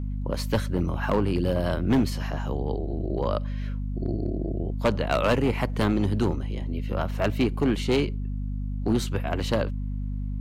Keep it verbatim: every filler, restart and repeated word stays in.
وأستخدمه وأحوله إلى ممسحة و... وقد أعري حتى من هدومه، يعني أفعل فيه كل شيء ويصبح على شاء